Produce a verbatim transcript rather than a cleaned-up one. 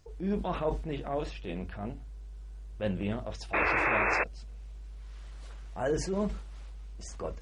überhaupt nicht ausstehen kann, wenn wir aufs falsche Pferd setzen. Also ist Gott